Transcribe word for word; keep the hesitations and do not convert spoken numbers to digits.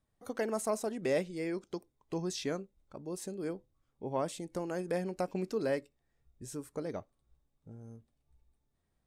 que eu caí numa sala só de B R, e aí eu tô, tô rosteando, acabou sendo eu, o host, então nós B R não tá com muito lag. Isso ficou legal. Uh...